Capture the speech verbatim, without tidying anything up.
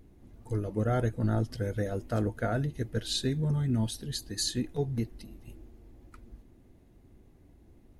Collaborare con altre realtà locali che perseguono i nostri stessi obiettivi.